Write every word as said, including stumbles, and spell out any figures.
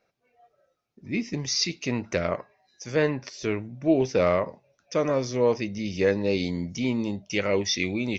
Deg temsikent-a, tban-d tewwurt-a d tanaẓurt i d-igan ayendin n tiɣawsiwin icebḥen.